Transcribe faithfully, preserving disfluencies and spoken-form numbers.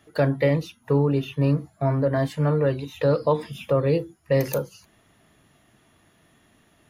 contains two listings on the National Register of Historic Places.